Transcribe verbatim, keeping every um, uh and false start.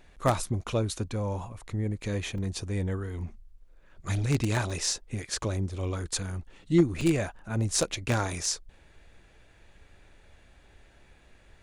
Craftsman closed the door of communication into the inner room. "My Lady Alice," he exclaimed in a low tone, "you here, and in such a guise!"